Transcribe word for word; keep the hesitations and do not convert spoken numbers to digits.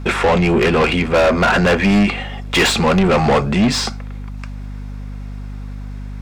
فانی و الهی و معنوی، جسمانی و مادی است.